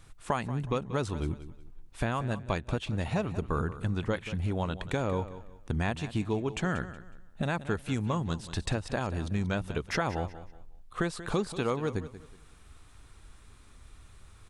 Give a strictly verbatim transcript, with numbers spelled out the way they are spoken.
frightened but resolute, found that by touching the head of the bird in the direction he wanted to go, the magic eagle would turn, and after a few moments to test out his new method of travel, Chris coasted over the